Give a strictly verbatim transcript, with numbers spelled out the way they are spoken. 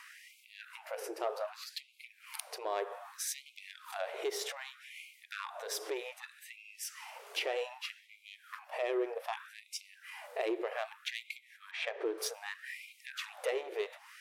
interesting times. I was just talking to my senior uh, history about the speed that things change, comparing the fact that you know, Abraham and Jacob were shepherds, and then actually David